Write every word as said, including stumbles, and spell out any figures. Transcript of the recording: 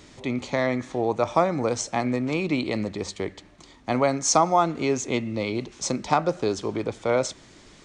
in caring for the homeless and the needy in the district. And when someone is in need, St Tabitha's will be the first